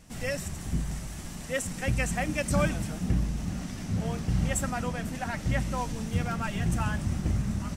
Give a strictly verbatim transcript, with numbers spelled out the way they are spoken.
Das, das kriegt das heimgezahlt. Und wir sind mal da beim Villacher Kirchtag und wir werden mal jetzt an